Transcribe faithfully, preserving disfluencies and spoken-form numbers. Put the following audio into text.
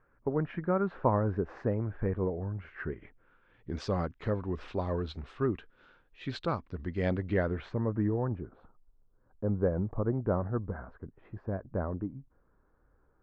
But when she got as far as this same fatal orange tree, inside covered with flowers and fruit, she stopped and began to gather some of the oranges. And then, putting down her basket, she sat down to eat.